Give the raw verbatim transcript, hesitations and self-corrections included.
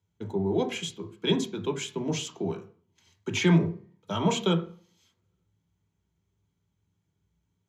такого общества, в принципе, это общество мужское. Почему? Потому что